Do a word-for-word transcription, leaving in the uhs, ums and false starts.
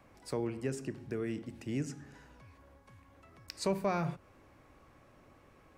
So we'll just keep it the way it is. So far,